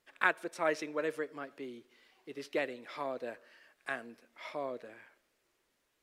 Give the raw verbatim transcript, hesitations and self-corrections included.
advertising, whatever it might be, it is getting harder and harder.